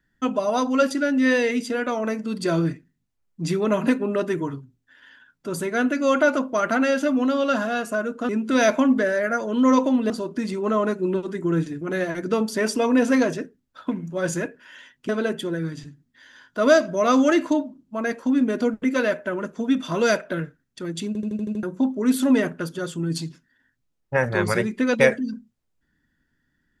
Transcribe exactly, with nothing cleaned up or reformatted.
বাবা বলেছিলেন যে এই ছেলেটা অনেক দূর যাবে, জীবনে অনেক উন্নতি করবে। তো সেখান থেকে ওটা তো পাঠানে এসে মনে হলো হ্যাঁ শাহরুখ খান, কিন্তু এখন ব্যা- একটা অন্যরকম লে- সত্যি জীবনে অনেক উন্নতি করেছে, মানে একদম শেষ লগ্নে এসে গেছে বয়সের, কেবলে চলে গেছে। তবে বরাবরই খুব মানে খুবই মেথডিক্যাল অ্যাক্টর, মানে খুবই ভালো অ্যাক্টর, খুব পরিশ্রমী অ্যাক্টর যা শুনেছি। হ্যাঁ তো হ্যাঁ, মানে সেদিক থেকে দেখতে